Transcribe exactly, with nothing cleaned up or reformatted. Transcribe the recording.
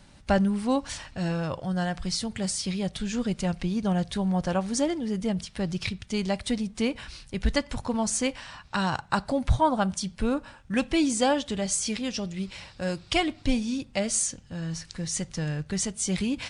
pas nouveau. Euh, on a l'impression que la Syrie a toujours été un pays dans la tourmente. Alors vous allez nous aider un petit peu à décrypter l'actualité et peut-être pour commencer à, à comprendre un petit peu le paysage de la Syrie aujourd'hui. Euh, quel pays est-ce euh, que, cette, euh, que cette Syrie ?